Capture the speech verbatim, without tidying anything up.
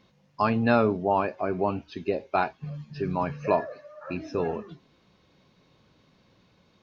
"I know why I want to get back to my flock," he thought.